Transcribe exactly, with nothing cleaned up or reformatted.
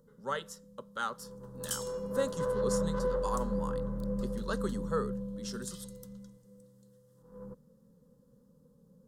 right about now. Thank you for listening to The Bottom Line. If you like what you heard, be sure to subscribe.